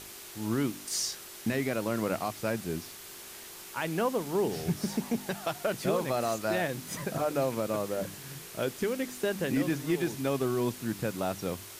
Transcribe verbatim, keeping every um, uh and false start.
Roots. Now you got to learn what an offsides is. I know the rules. I don't know about all that. I don't know about all that. Uh, to an extent, I know you just the rules. You just know the rules through Ted Lasso.